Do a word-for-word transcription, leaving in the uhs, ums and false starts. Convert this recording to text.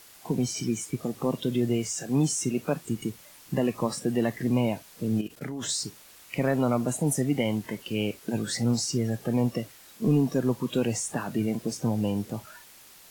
con missilisti col porto di Odessa, missili partiti dalle coste della Crimea, quindi russi, che rendono abbastanza evidente che la Russia non sia esattamente un interlocutore stabile in questo momento.